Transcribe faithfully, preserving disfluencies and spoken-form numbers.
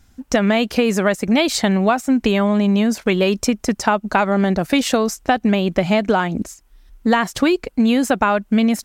The May Kay's resignation wasn't the only news related to top government officials that made the headlines. Last week, news about Minister